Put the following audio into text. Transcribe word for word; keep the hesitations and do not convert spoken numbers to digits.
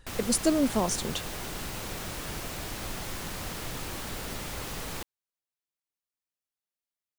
It was still unfastened.